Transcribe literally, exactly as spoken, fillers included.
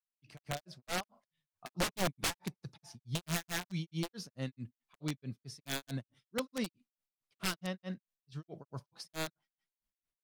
because, well, uh, looking back at the past year and a half, two years, and how we've been focusing on really content and is really what we're focusing on.